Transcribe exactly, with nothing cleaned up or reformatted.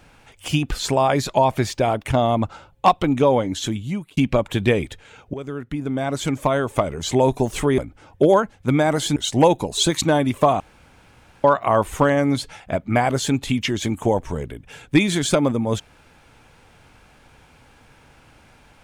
Keep Sly's Office dot com up and going so you keep up to date, whether it be the Madison Firefighters, Local three, or the Madison Local six ninety-five, or our friends at Madison Teachers Incorporated. These are some of the most